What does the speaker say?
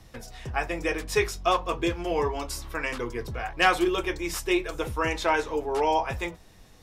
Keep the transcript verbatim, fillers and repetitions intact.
I think that it ticks up a bit more once Fernando gets back. Now, as we look at the state of the franchise overall, I think